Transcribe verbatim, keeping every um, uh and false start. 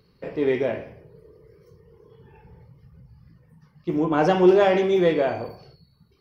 ते वेगळं आहे की माझा मुलगा आणि मी वेगळा आहोत.